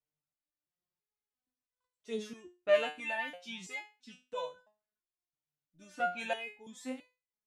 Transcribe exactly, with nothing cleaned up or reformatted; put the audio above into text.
चशु पहला किला है चीर से चित्तौड़, दूसरा किला है कू से